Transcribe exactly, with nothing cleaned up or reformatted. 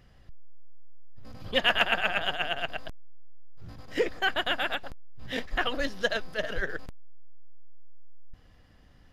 How is that better?